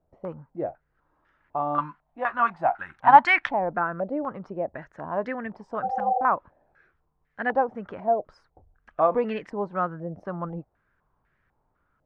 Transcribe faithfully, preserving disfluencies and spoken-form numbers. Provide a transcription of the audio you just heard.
thing. Yeah. Um. Yeah. No. Exactly. And, and I do care about him. I do want him to get better. I do want him to sort himself out. And I don't think it helps um, bringing it to us rather than someone who